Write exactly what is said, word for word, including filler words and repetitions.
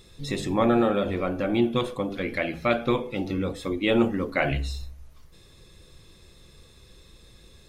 Se sumaron a los levantamientos contra el califato entre los sogdianos locales.